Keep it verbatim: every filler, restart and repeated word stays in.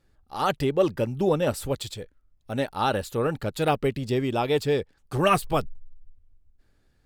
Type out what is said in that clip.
આ ટેબલ ગંદુ અને અસ્વચ્છ છે અને આ રેસ્ટોરન્ટ કચરાપેટી જેવી લાગે છે. ઘૃણાસ્પદ!